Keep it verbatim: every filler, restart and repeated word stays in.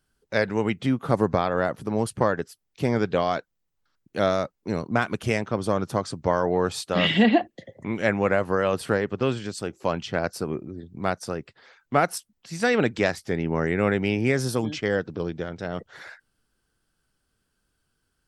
And when we do cover battle rap, for the most part, it's King of the Dot. Uh, you know, Matt McCann comes on and talks of Bar Wars stuff and whatever else, right? But those are just like fun chats. So Matt's like, Matt's he's not even a guest anymore. You know what I mean? He has his own chair at the building downtown.